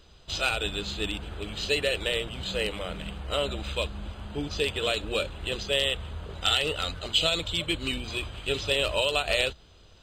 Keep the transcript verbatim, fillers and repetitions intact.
side of the city. When you say that name, you saying my name. I don't give a fuck who take it like what. You know what I'm saying? I ain't, I'm, I'm trying to keep it music. You know what I'm saying? All I ask